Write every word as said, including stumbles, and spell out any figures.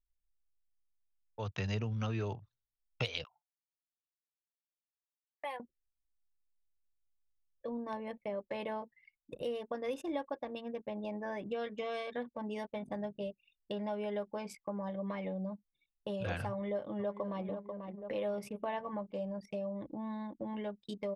o tener un novio feo? Feo, un novio feo, pero eh, cuando dice loco también es dependiendo de, yo, yo he respondido pensando que el novio loco es como algo malo, ¿no? Eh, o sea, Claro. un, lo- un loco malo, pero si fuera como que, no sé, un, un, un loquito